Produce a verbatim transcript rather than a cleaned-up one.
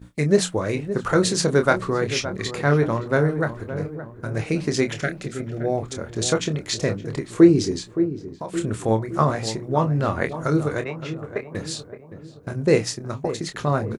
In this way, the process of evaporation is carried on very rapidly, and the heat is extracted from the water to such an extent that it freezes, often forming ice in one night over an inch in thickness, and this in the hottest climate